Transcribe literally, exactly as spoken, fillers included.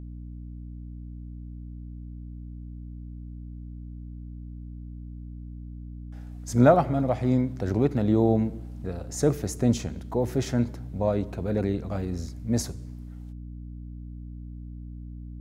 بسم الله الرحمن الرحيم. تجربتنا اليوم the surface tension coefficient by capillary rise method.